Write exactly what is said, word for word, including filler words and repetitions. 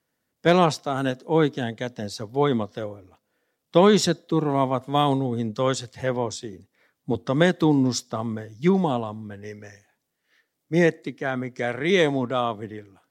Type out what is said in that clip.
Pelastaa hänet oikean kätensä voimateoilla. Toiset turvaavat vaunuihin, toiset hevosiin, mutta me tunnustamme Jumalamme nimeä. Miettikää, mikä riemu Daavidilla.